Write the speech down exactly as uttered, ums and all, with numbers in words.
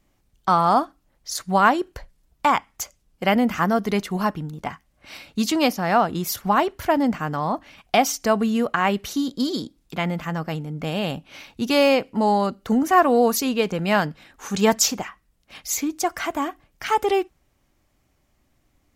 a, swipe at 라는 단어들의 조합입니다. 이 중에서요, 이 swipe라는 단어, 에스 더블유 아이 피 이 라는 단어가 있는데 이게 뭐 동사로 쓰이게 되면 후려치다, 슬쩍하다, 카드를